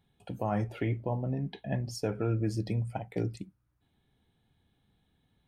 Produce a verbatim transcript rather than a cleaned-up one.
by three permanent and several visiting faculty.